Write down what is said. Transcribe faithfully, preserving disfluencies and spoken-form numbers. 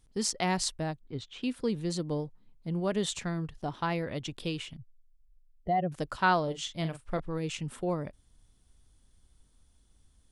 This aspect is chiefly visible in what is termed the higher education, that of the college and of preparation for it.